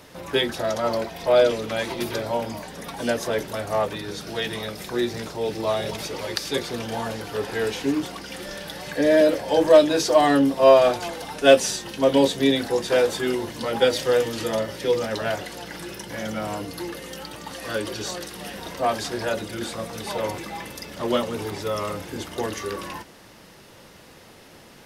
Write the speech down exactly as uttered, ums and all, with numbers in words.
Big time. I'm a fly overnight, usually at home, and that's like my hobby, is waiting in freezing cold lines at like six in the morning for a pair of shoes. And over on this arm, uh, that's my most meaningful tattoo. My best friend was uh, killed in Iraq, and um, I just obviously had to do something, so I went with his, uh, his portrait.